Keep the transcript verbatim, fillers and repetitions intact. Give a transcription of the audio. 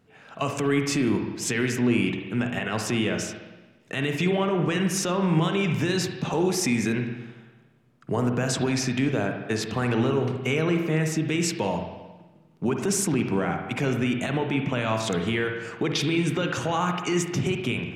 A three two series lead in the N L C S. And if you want to win some money this postseason, one of the best ways to do that is playing a little A L E Fantasy Baseball with the Sleeper app, because the M L B playoffs are here, which means the clock is ticking